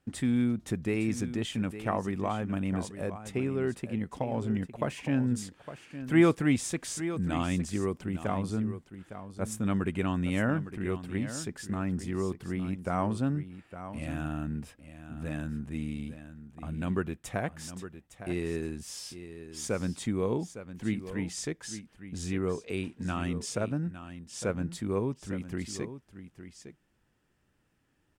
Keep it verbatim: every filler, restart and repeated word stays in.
to today's to edition today's of Calvary Live. My name Calvary is Ed Live. Taylor, taking your calls and your questions. three oh three, six nine oh, three thousand. That's the number to get on the air, three oh three, six nine oh, three thousand. And then the uh, number to text is seven two zero, three three six, zero eight nine seven, seven two zero, three three six.